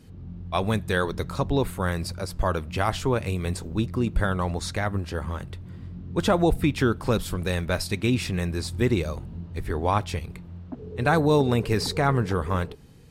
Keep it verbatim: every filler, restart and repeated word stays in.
I went there with a couple of friends as part of Joshua Amon's weekly paranormal scavenger hunt, which I will feature clips from the investigation in this video if you're watching, and I will link his scavenger hunt